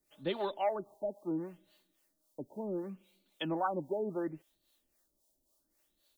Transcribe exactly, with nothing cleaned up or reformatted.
They were all expecting a king in the line of David